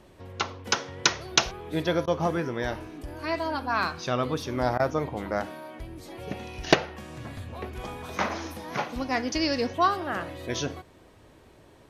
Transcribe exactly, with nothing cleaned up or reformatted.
用这个做靠背怎么样？太大了吧？小了不行了，还要钻孔的。怎么感觉这个有点晃啊？没事。